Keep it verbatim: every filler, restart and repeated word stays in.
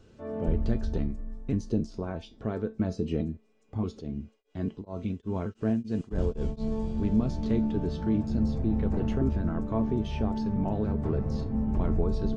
by texting, instant slash private messaging, posting, and blogging to our friends and relatives. We must take to the streets and speak of the truth in our coffee shops and mall outlets. Our voices